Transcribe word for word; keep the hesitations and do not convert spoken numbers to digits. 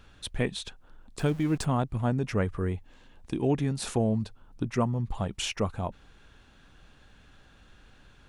was pitched, Toby retired behind the drapery, the audience formed, the drum and pipes struck up.